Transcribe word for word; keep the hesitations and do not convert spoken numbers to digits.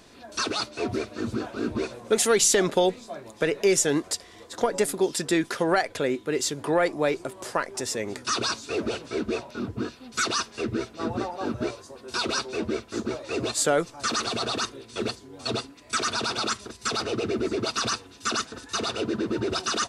Looks very simple, but it isn't. It's quite difficult to do correctly, but it's a great way of practicing. So,